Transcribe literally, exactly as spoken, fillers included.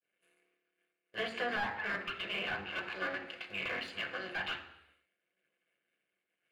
This does not prove to be unfulfilled meters. It was about